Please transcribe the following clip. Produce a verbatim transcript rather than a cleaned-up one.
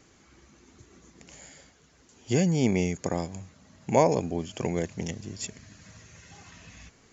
я не имею права мало будет ругать меня дети